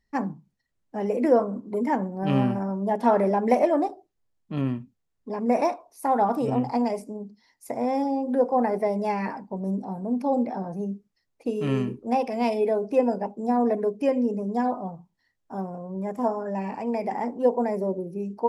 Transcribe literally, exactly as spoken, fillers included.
thẳng ờ, lễ đường, đến thẳng ờ, ừ, nhà thờ để làm lễ luôn ấy, ừ, làm lễ. Sau đó thì ông ừ, anh này sẽ đưa cô này về nhà của mình ở nông thôn để ở. thì thì ừ, ngay cái ngày đầu tiên mà gặp nhau, lần đầu tiên nhìn thấy nhau ở ở nhà thờ, là anh này đã yêu cô này rồi, bởi vì cô